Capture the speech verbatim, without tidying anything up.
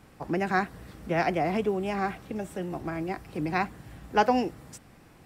ออกไหมนะคะเดี๋ยวเดี๋ยวให้ดูเนี่ยค่ะที่มันซึมออกมาเนี้ยเห็นไหมคะเราต้อง